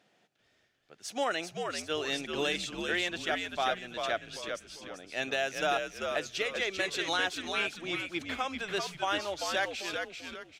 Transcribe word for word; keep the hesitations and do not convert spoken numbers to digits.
But this morning, this morning still in still Galatians, very end of chapter five into chapter six this morning. And as uh, as J J mentioned last week, we've we've come to this final section